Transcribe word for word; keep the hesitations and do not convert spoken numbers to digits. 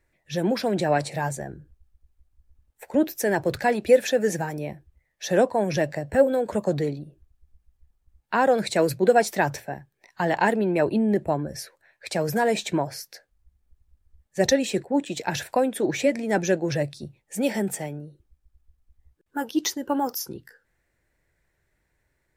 że muszą działać razem. Wkrótce napotkali pierwsze wyzwanie – szeroką rzekę pełną krokodyli. Aaron chciał zbudować tratwę, ale Armin miał inny pomysł. Chciał znaleźć most. Zaczęli się kłócić, aż w końcu usiedli na brzegu rzeki, zniechęceni. Magiczny pomocnik.